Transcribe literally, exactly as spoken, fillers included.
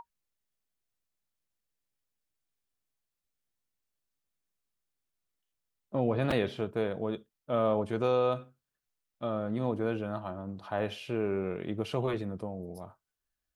嗯，我现在也是，对，我，呃，我觉得，呃，因为我觉得人好像还是一个社会性的动物吧，